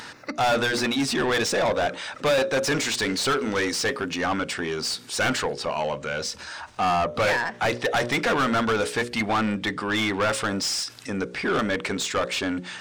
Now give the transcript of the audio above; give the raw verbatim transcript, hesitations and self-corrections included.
Uh, there's an easier way to say all that. But that's interesting. Certainly, sacred geometry is central to all of this. Uh, but yeah. I, th- I think I remember the fifty-one degree reference in the pyramid construction